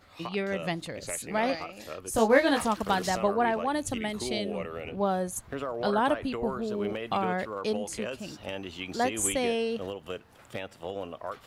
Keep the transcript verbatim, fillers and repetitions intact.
you're tub. adventurous, right? right. So we're going to talk about that. But what I wanted to mention cool was a lot of people who are into kink. And as you can Let's see, we say get a little bit fanciful and artful